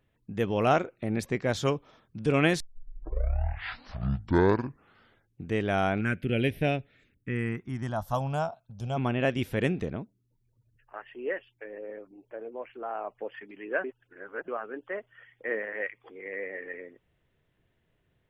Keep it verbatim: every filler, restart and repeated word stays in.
de volar, en este caso drones, disfrutar de la naturaleza eh, y de la fauna de una manera diferente, ¿no? Así es, eh, tenemos la posibilidad, efectivamente, eh, que